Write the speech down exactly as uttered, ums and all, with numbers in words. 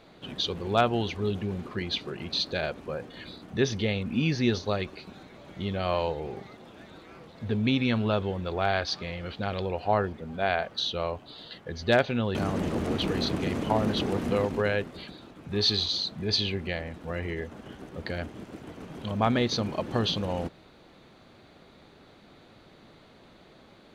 So the levels really do increase for each step, but this game, easy is like, you know, the medium level in the last game, if not a little harder than that. So it's definitely found in a horse racing game, harness or thoroughbred. This is this is your game right here. Okay, um, I made some a personal